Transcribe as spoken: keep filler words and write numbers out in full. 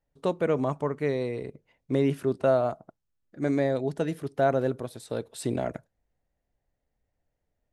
gusto, pero más porque me disfruta, me, me gusta disfrutar del proceso de cocinar.